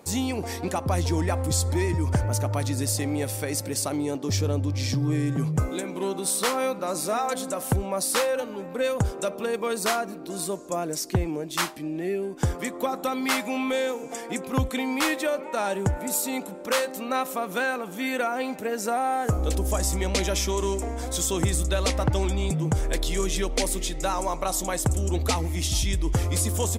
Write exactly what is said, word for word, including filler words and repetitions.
Incapaz de olhar pro espelho, mas capaz de exercer minha fé, expressar minha dor chorando de joelho. Lembrou do sonho, das Audi, da fumaceira no breu, da playboyzada e dos opalhas queima de pneu. Vi quatro amigos meu e pro crime de otário, vi cinco pretos na favela virar empresário. Tanto faz se minha mãe já chorou, se o sorriso dela tá tão lindo. É que hoje eu posso te dar um abraço mais puro, um carro vestido. E se fosse